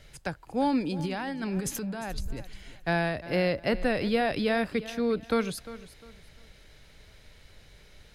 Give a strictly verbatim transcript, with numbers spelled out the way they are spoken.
в таком идеальном государстве. Это я, я хочу тоже сказать.